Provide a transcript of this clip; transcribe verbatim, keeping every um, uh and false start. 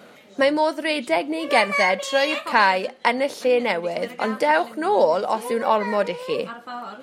Mae modd redeg neu gerdded trwy'r cae yn y lle newydd, ond dewch nôl os yw'n ormod i chi.